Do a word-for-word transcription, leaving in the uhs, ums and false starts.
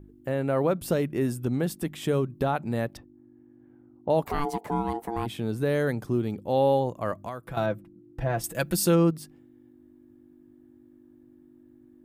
And our website is the mystic show dot net. All kinds of cool information is there, including all our archived past episodes.